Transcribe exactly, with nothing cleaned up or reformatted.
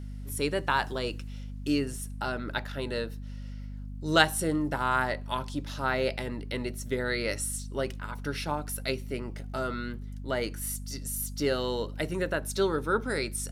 say that that like is um, a kind of lesson that Occupy and and its various like aftershocks, I think um like st- still I think that that still reverberates